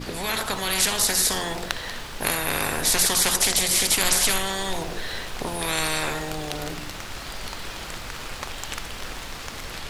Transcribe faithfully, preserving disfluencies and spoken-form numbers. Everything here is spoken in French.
Voir comment les gens se sont, euh, se sont sortis d'une situation où, où euh,